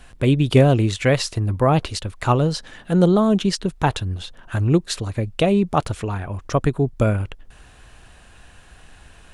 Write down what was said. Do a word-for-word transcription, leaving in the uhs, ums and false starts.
Baby girl is dressed in the brightest of colours and the largest of patterns, and looks like a gay butterfly or tropical bird.